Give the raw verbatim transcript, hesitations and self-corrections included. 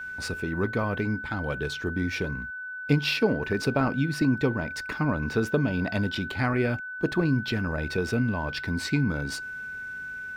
philosophy regarding power distribution. In short, it's about using direct current as the main energy carrier between generators and large consumers.